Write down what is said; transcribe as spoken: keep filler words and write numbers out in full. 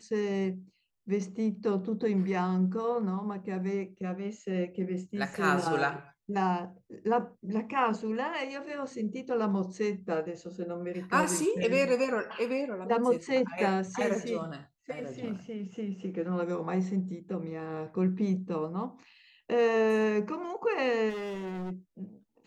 vestito tutto in bianco, no? Ma che, ave, che avesse, che vestisse la casula. La, la, la casula, e io avevo sentito la mozzetta, adesso se non mi ricordo. Ah sì, è vero, è vero, è vero, la, la mozzetta, mozzetta hai, sì, hai ragione. Sì, hai sì, ragione. Sì, sì, sì, che non l'avevo mai sentito, mi ha colpito, no? Eh, comunque